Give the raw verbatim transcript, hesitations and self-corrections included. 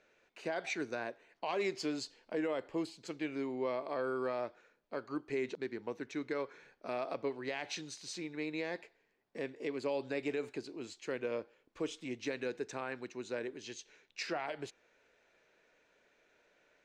capture that. Audiences, I know I posted something to uh, our uh, our group page maybe a month or two ago uh, about reactions to Seeing Maniac, and it was all negative because it was trying to push the agenda at the time, which was that it was just try.